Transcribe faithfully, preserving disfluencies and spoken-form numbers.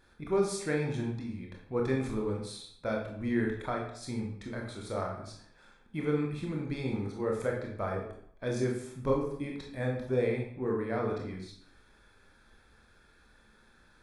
It was strange indeed what influence that weird kite seemed to exercise. Even human beings were affected by it, as if both it and they were realities.